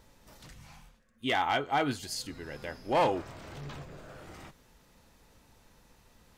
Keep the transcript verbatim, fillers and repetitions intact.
Yeah, I, I was just stupid right there. Whoa!